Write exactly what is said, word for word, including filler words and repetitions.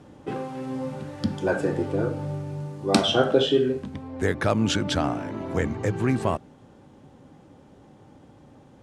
לצאת איתה, ועכשיו תשאיר לי. There comes a time when every father